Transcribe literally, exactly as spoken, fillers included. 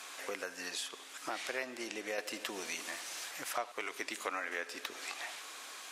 quella di Gesù, ma prendi le beatitudini e fa quello che dicono le beatitudini.